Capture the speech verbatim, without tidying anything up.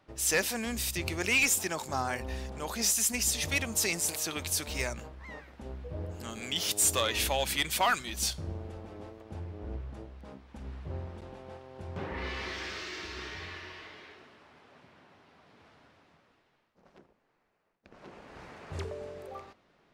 Sehr vernünftig, überlege es dir nochmal. Noch ist es nicht zu spät, um zur Insel zurückzukehren. Na, nichts da, ich fahre auf jeden Fall mit.